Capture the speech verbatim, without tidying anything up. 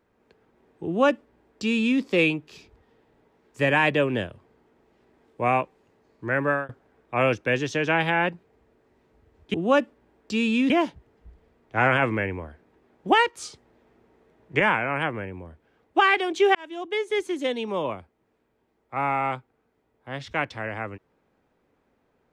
What do you think that I don't know? Well, remember all those businesses I had? What do you... Yeah. I don't have them anymore. What? Yeah, I don't have them anymore. Why don't you have your businesses anymore? Uh, I just got tired of having...